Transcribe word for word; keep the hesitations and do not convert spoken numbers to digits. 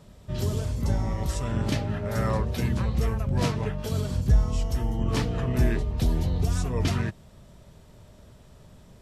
You know what I'm saying? Al D, my little brother. Screwed up click. What's up, nigga?